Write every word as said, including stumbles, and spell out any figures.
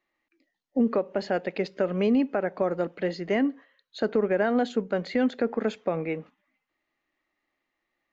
Un cop passat aquest termini per acord del president, s'atorgaran les subvencions que corresponguin.